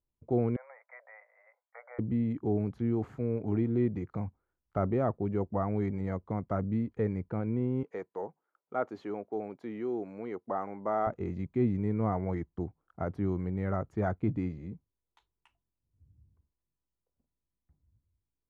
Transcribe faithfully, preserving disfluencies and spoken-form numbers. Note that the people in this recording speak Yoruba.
Ohunkóhun nínú ìkéde yìí gẹ́gẹ́ bí ohun tí ó fún orílẹ̀-èdè kan tàbí àkójọpọ̀ àwọn ènìyàn kan tàbí ẹnìkan ní ẹ̀tọ́ láti ṣe ohunkóhun tí yóò mú ìparun bá èyíkéyìí nínú àwọn ẹ̀tọ́ àti òmìnira tí a kéde yìí.